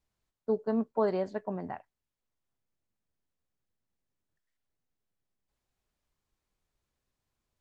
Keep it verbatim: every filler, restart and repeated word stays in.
¿Tú qué me podrías recomendar?